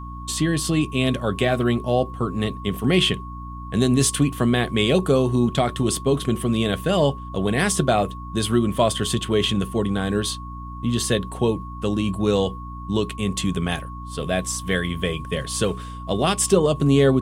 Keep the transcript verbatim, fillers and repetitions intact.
seriously and are gathering all pertinent information. And then this tweet from Matt Maiocco, who talked to a spokesman from the N F L uh, when asked about this Reuben Foster situation in the forty-niners, he just said, quote, the league will look into the matter. So that's very vague there. So a lot still up in the air with